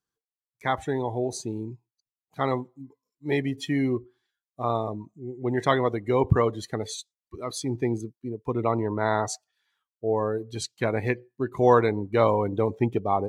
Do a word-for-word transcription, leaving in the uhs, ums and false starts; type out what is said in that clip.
capturing a whole scene, kind of maybe to um, when you're talking about the GoPro, just kind of I've seen things that, you know, put it on your mask or just kind of hit record and go and don't think about it.